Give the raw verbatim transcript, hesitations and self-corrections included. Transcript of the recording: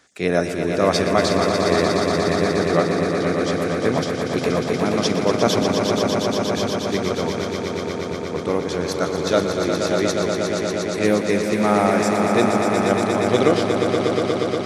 que la dificultad va a ser máxima y que lo que más nos importa son por todo lo que se está escuchando y se ha visto. Creo que encima está contento con nosotros.